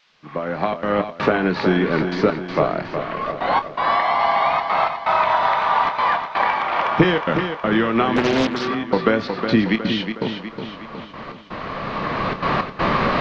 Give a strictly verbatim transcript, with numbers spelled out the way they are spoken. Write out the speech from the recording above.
by horror, fantasy, and sci-fi. Here are your nominees for Best T V Show.